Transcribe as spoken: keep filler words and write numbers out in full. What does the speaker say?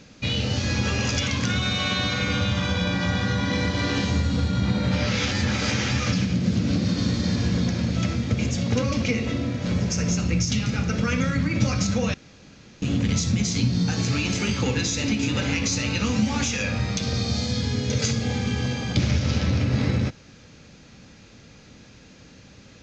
It's broken. Looks like something snapped off the primary reflux coil. Even it's missing a three and three quarters centicular hexagonal washer.